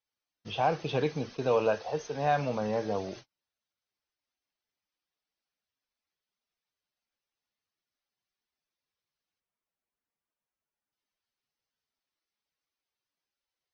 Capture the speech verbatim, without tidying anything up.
مش عارف يشاركني في كده ولا تحس ان هي مميزة و...